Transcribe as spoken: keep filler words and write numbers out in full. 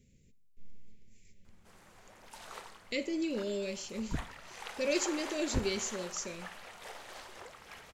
Это не овощи. Короче, мне тоже весело все.